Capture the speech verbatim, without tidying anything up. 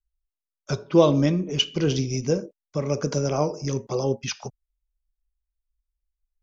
Actualment és presidida per la catedral i el palau episcopal.